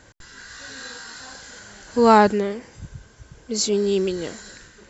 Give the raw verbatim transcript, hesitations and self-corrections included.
ладно извини меня